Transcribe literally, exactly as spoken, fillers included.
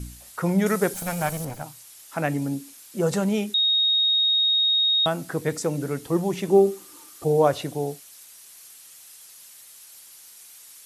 긍휼을 베푸는 날입니다. 하나님은 여전히 그 백성들을 돌보시고 보호하시고